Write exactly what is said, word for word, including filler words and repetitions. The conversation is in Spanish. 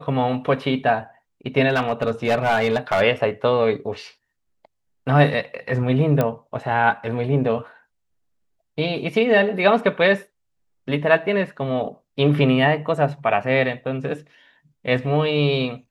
como un pochita y tiene la motosierra ahí en la cabeza y todo. Y, ush, no, e- e- es, muy lindo. O sea, es muy lindo. Y, y sí, dale, digamos que puedes, literal tienes como infinidad de cosas para hacer. Entonces, es muy.